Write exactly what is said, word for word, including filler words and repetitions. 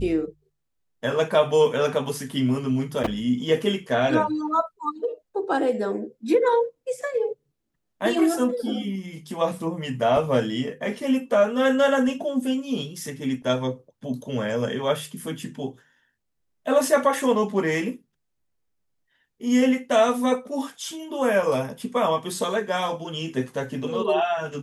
Viu? Ela acabou, ela acabou se queimando muito ali. E aquele Não, cara, ela foi pro paredão de novo e saiu. a Em uma impressão semana. que, que o Arthur me dava ali é que ele tá. Não, não era nem conveniência que ele tava po- com ela. Eu acho que foi tipo. Ela se apaixonou por ele e ele tava curtindo ela. Tipo, ah, uma pessoa legal, bonita, que tá aqui do meu Sim. lado.